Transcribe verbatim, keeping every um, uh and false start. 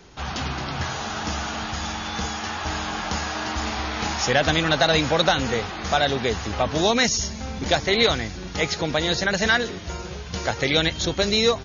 Será también una tarde importante para Luchetti. Papu Gómez y Castiglione, ex compañeros en Arsenal. Castiglione suspendido.